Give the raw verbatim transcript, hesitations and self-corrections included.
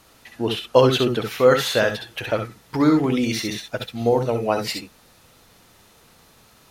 It was also the first set to have pre-releases at more than one city.